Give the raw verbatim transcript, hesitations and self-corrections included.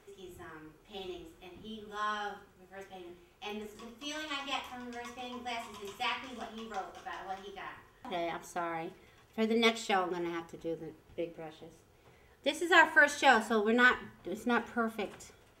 his um, paintings, and he loved reverse painting. And this, the feeling I get from reverse painting class is exactly what he wrote about what he got. Okay, I'm sorry. For the next show, I'm going to have to do the big brushes. This is our first show, so we're not, it's not perfect.